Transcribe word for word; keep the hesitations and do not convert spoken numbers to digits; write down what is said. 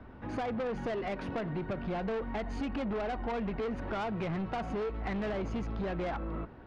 Cyber cell expert Deepak Yadav, HC के द्वारा call details का गहनता से एनालिसिस किया गया।